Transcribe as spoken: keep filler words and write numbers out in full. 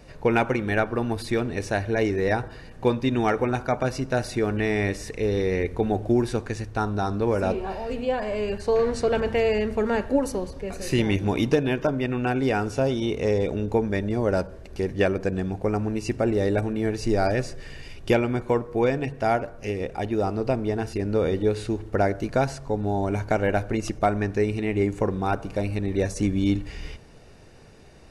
Con la primera promoción, esa es la idea, continuar con las capacitaciones eh, como cursos que se están dando, ¿verdad? Sí, hoy día eh, son solamente en forma de cursos. Que se sí mismo, y tener también una alianza y eh, un convenio, ¿verdad? Que ya lo tenemos con la municipalidad y las universidades, que a lo mejor pueden estar eh, ayudando también haciendo ellos sus prácticas, como las carreras principalmente de ingeniería informática, ingeniería civil,